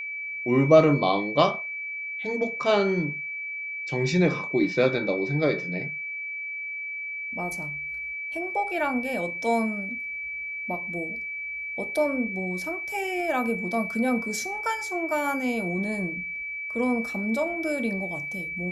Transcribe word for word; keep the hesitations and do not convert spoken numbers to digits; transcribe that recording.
올바른 마음과 행복한 정신을 갖고 있어야 된다고 생각이 드네. 맞아. 행복이란 게 어떤, 막 뭐, 어떤 뭐 상태라기보단 그냥 그 순간순간에 오는 그런 감정들인 것 같아.